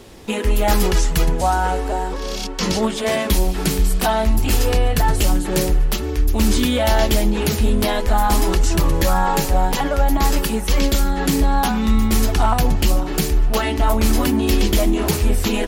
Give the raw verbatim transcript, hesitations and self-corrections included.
Queríamos waka, mbujemo, skandiela swazo. Unjia ya nyikinyaka uchuwaka. Alwana nikizirana, mm, awa. Wena wiwuni ya nyukifira.